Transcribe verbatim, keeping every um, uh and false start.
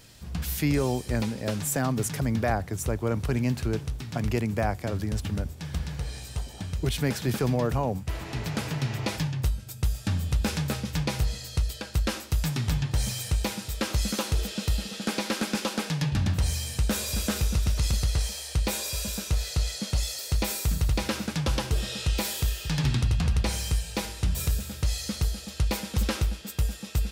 feel and, and sound that's coming back. It's like what I'm putting into it, I'm getting back out of the instrument, which makes me feel more at home.